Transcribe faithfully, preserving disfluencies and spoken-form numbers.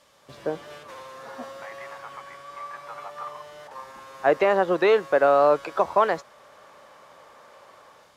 Ahí tienes a Sutil, pero ¿qué cojones?